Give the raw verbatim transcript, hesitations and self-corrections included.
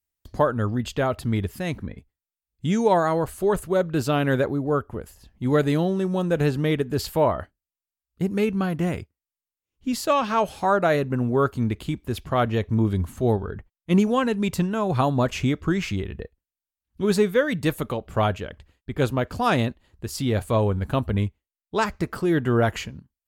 His partner reached out to me to thank me. You are our fourth web designer that we worked with. You are the only one that has made it this far. It made my day. He saw how hard I had been working to keep this project moving forward, and he wanted me to know how much he appreciated it. It was a very difficult project because my client, the C F O in the company, lacked a clear direction.